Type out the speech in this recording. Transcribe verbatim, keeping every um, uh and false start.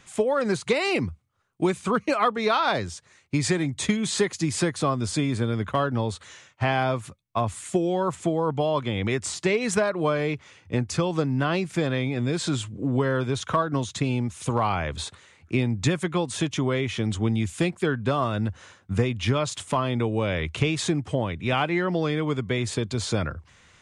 four in this game with three R B Is. He's hitting two sixty-six on the season, and the Cardinals have a four four ball game. It stays that way until the ninth inning, and this is where this Cardinals team thrives. In difficult situations, when you think they're done, they just find a way. Case in point, Yadier Molina with a base hit to center.